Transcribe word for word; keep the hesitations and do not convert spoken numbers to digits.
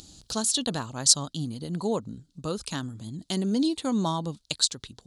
Clustered about, I saw Enid and Gordon, both cameramen, and a miniature mob of extra people.